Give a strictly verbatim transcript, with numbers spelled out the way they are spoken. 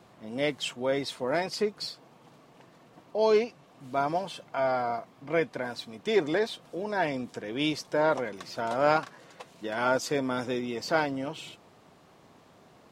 en X-Ways Forensics. Hoy vamos a retransmitirles una entrevista realizada ya hace más de diez años